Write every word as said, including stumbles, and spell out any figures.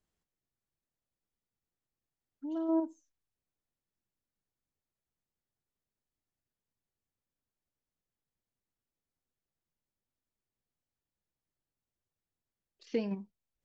Nossa. Sim.